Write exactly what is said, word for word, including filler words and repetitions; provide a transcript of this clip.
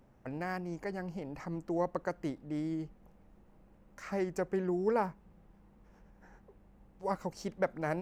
วันหน้านี้ก็ยังเห็นทำตัวปกติดีใครจะไปรู้ล่ะว่าเขาคิดแบบนั้น